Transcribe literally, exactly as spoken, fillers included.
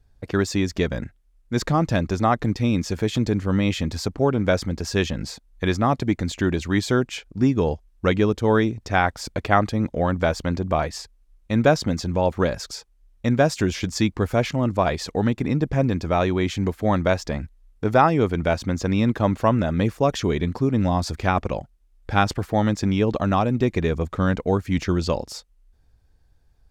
Accuracy is given. This content does not contain sufficient information to support investment decisions. It is not to be construed as research, legal, regulatory, tax, accounting, or investment advice. Investments involve risks. Investors should seek professional advice or make an independent evaluation before investing. The value of investments and the income from them may fluctuate, including loss of capital. Past performance and yield are not indicative of current or future results.